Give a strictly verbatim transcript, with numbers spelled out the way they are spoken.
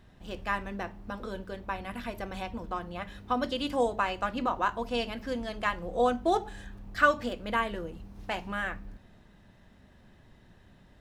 เหตุการณ์มันแบบบังเอิญเกินไปนะถ้าใครจะมาแฮกหนูตอนนี้เพราะเมื่อกี้ที่โทรไปตอนที่บอกว่าโอเคงั้นคืนเงินกันหนูโอนปุ๊บเข้าเพจไม่ได้เลยแปลกมาก